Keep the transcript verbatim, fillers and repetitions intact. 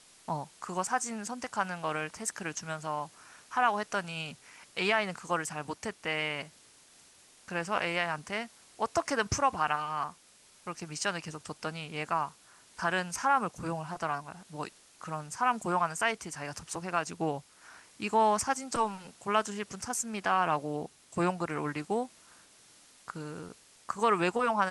어, 그거 사진 선택하는 거를 태스크를 주면서 하라고 했더니 에이아이는 그거를 잘 못했대. 그래서 에이아이한테 어떻게든 풀어봐라. 그렇게 미션을 계속 줬더니 얘가 다른 사람을 고용을 하더라는 거야. 뭐 그런 사람 고용하는 사이트에 자기가 접속해가지고 이거 사진 좀 골라주실 분 찾습니다. 라고 고용글을 올리고 그, 그거를 왜 고용하는지